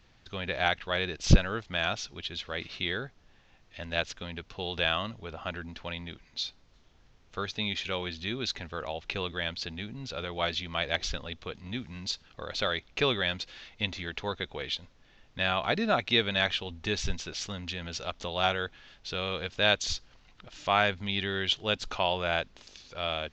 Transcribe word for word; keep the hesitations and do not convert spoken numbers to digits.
It's going to act right at its center of mass, which is right here, and that's going to pull down with one hundred twenty newtons. First thing you should always do is convert all kilograms to newtons, otherwise you might accidentally put newtons, or sorry, kilograms into your torque equation. Now, I did not give an actual distance that Slim Jim is up the ladder, so if that's five meters, let's call that uh,